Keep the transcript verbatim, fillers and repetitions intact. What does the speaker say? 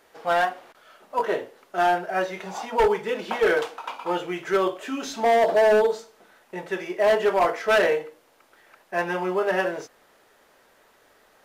plant. Okay, and as you can see, what we did here was we drilled two small holes into the edge of our tray, and then we went ahead and